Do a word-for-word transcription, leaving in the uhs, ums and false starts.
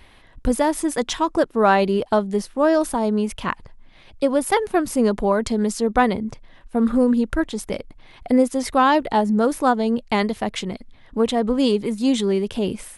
possesses a chocolate variety of this Royal Siamese cat. It was sent from Singapore to Mister Brennand, from whom he purchased it, and is described as most loving and affectionate, which I believe is usually the case.